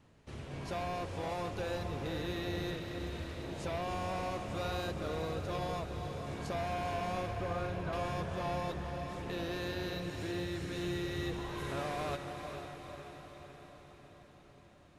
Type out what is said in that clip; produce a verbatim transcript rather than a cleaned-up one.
Sa fontaine he, sa fenoto, sa penafat in bimi.